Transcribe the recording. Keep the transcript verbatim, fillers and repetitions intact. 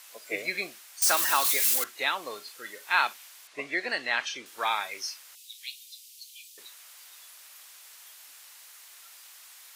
okay. if you can somehow get more downloads for your app, then you're going to naturally rise